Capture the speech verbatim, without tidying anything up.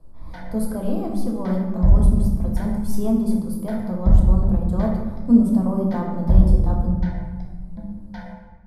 то, скорее всего, это там восемьдесят процентов, семьдесят процентов успех того, что он пройдет ну, на второй этап, на третий этап.